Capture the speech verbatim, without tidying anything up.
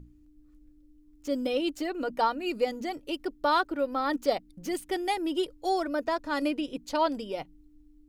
चेन्नई च मकामी व्यंजन इक पाक रोमांच ऐ जिस कन्नै मिगी होर मता खाने दी इच्छा होंदी ऐ।